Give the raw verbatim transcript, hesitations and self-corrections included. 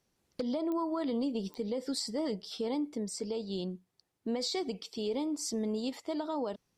Llan wawalen ideg tella tussda deg kra n tmeslayin, maca deg tira nesmenyif talɣa war talɣa.